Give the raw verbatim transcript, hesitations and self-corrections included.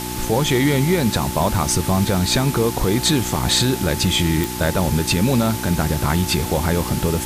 佛学院院长宝塔寺方丈香格奎智法师来继续来到我们的节目呢，跟大家答疑解惑，还有很多的